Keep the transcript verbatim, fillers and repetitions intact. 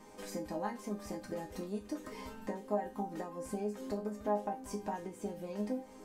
por cento online, cem por cento gratuito. Então eu quero convidar vocês todas para participar desse evento